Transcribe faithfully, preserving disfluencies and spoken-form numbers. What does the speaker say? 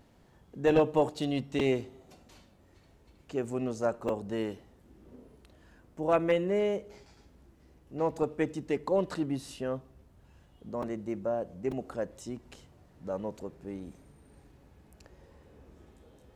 de l'opportunité que vous nous accordez pour amener notre petite contribution dans les débats démocratiques dans notre pays.